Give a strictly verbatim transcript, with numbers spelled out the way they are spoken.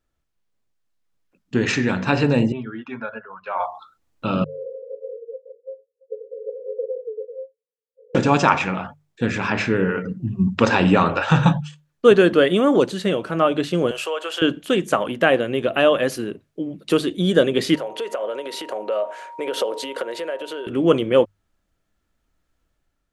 对，是这样，它现在已经有一定的那种叫社交价值了，这是还是嗯不太一样的。对对对，因为我之前有看到一个新闻说，就是最早一代的那个 iOS 五，就是一的那个系统，最早的那个系统的那个手机，可能现在就是如果你没有